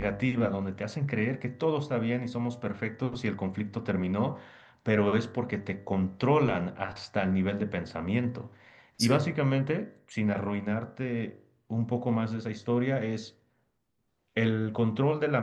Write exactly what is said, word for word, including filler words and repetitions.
negativa, donde te hacen creer que todo está bien y somos perfectos y el conflicto terminó, pero es porque te controlan hasta el nivel de pensamiento. Y Sí, básicamente, sin arruinarte un poco más de esa historia, es el control de la